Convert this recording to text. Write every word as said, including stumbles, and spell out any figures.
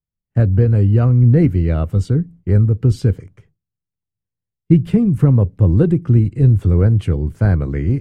had been a young Navy officer in the Pacific. He came from a politically influential family